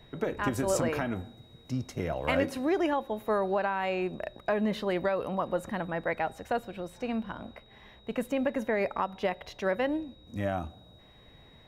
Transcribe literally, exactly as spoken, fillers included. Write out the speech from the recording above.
I bet it gives it some kind of detail, right? And it's really helpful for what I initially wrote and what was kind of my breakout success, which was steampunk. Because steampunk is very object driven. Yeah.